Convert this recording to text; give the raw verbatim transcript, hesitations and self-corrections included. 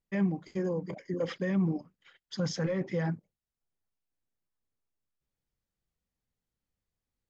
أفلام وكده وبيكتب أفلام ومسلسلات يعني.